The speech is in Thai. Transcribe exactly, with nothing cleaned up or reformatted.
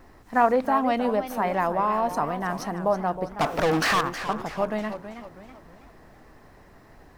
เราได้แจ้งไว้ในเว็บไซต์แล้วว่าสระว่ายน้ำชั้นบนเราปิดปรับปรุงค่ะต้องขอโทษด้วยนะ